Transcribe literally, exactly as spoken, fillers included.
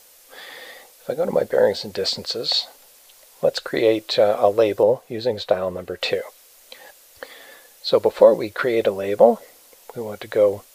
If I go to my bearings and distances, let's create uh, a label using style number two. So before we create a label, we want to go